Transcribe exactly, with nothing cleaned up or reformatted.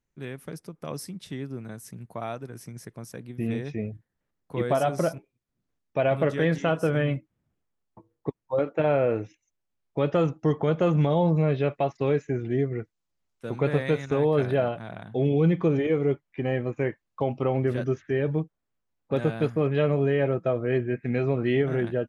Ler faz total sentido, né? Se enquadra, assim, você consegue Sim, ver sim. E parar coisas pra, parar no pra dia a dia, pensar assim. também quantas, quantas, por quantas mãos, né, já passou esses livros, por quantas Também, né, pessoas já, cara? um único livro, que nem você comprou um É, livro já, do sebo, quantas é, pessoas já não leram, talvez, esse mesmo livro e é. já